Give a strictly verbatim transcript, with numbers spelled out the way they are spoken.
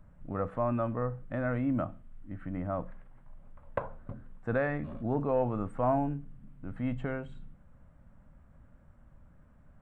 with a phone number and our email if you need help. Today we'll go over the phone, the features,